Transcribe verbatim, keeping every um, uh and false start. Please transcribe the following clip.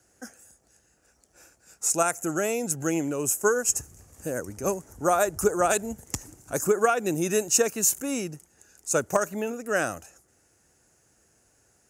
Slack the reins, bring him nose first. There we go. Ride, quit riding. I quit riding and he didn't check his speed, so I park him into the ground.